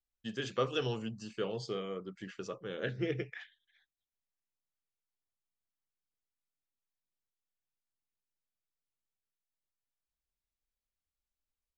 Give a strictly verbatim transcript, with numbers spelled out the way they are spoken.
J'ai pas vraiment vu de différence euh, depuis que je fais ça. Mais...